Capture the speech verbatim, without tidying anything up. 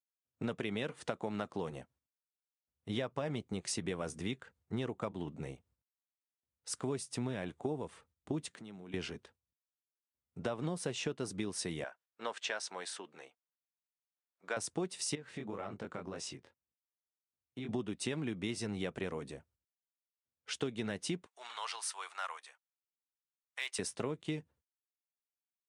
Например, в таком наклоне. «Я памятник себе воздвиг, не рукоблудный. Сквозь тьмы альковов путь к нему лежит. Давно со счета сбился я, но в час мой судный. Господь всех фигуранток огласит. И буду тем любезен я природе, что генотип умножил свой в народе». Эти строки